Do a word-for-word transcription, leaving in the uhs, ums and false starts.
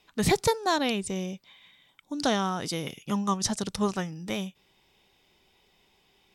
근데 셋째 날에 이제 혼자 이제 영감을 찾으러 돌아다니는데